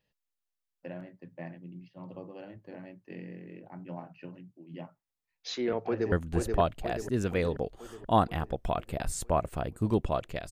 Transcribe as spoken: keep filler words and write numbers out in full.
veramente bene, quindi mi sono trovato veramente, veramente a mio agio in Puglia. This podcast is available on Apple Podcasts, Spotify, Google Podcasts,